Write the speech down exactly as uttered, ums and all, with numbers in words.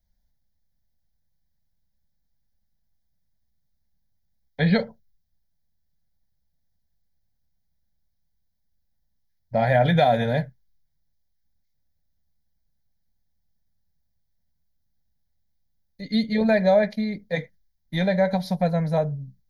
Mas eu- Da realidade, né? E, e- e o legal é que é, e o legal é que a pessoa faz amizade